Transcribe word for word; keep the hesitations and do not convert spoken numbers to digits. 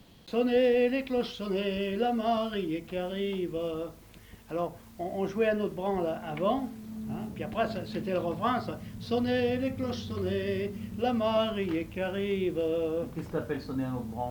Sonnez les cloches, sonnez, la mariée qui arrive. Alors, on, on jouait à notre branle avant, hein, puis après, c'était le refrain, ça. Sonnez les cloches, sonnez, la mariée qui arrive. Qu'est-ce que t'appelles sonner à notre branle?